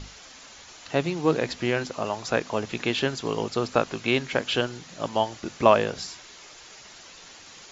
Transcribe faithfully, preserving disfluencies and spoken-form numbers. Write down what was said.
Having work experience alongside qualifications will also start to gain traction among employers.